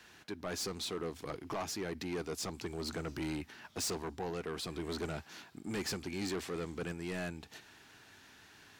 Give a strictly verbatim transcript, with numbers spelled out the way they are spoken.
by some sort of uh, glossy idea that something was going to be a silver bullet or something was going to make something easier for them, but in the end,